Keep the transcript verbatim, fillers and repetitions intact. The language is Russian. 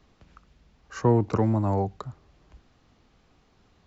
шоу трумана окко